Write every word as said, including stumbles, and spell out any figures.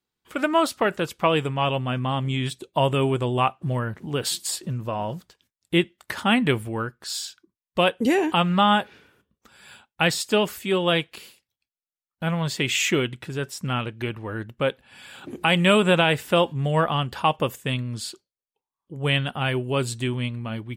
For the most part, that's probably the model my mom used, although with a lot more lists involved. It kind of works, but yeah. I'm not... I still feel like... I don't want to say should, because that's not a good word, but I know that I felt more on top of things when I was doing my weekly